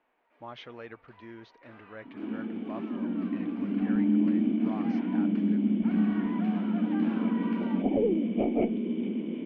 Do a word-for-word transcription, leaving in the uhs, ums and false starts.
Mosher later produced and directed American Buffalo and Glengarry Glen Ross at the